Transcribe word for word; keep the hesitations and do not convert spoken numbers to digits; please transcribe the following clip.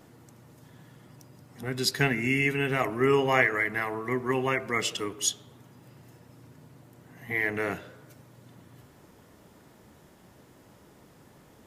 And I just kind of even it out real light right now, real, real light brush strokes. And uh,